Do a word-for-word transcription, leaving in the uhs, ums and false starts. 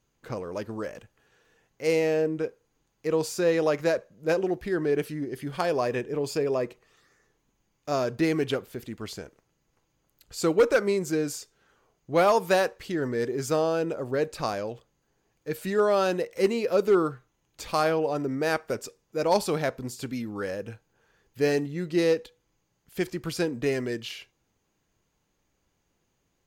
color, like red. And it'll say like that, that little pyramid, if you, if you highlight it, it'll say like, uh, damage up fifty percent. So what that means is, while that pyramid is on a red tile, if you're on any other tile on the map that's, that also happens to be red, then you get fifty percent damage